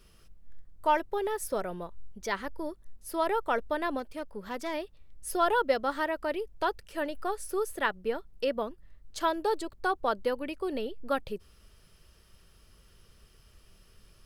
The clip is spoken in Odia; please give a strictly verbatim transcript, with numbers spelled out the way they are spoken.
କଳ୍ପନାସ୍ୱରମ, ଯାହାକୁ ସ୍ୱର-କଳ୍ପନା ମଧ୍ୟ କୁହାଯାଏ, ସ୍ୱର ବ୍ୟବହାର କରି ତତ୍‌କ୍ଷଣିକ ସୁଶ୍ରାବ୍ୟ ଏବଂ ଛନ୍ଦଯୁକ୍ତ ପଦ୍ୟଗୁଡ଼ିକୁ ନେଇ ଗଠିତ ।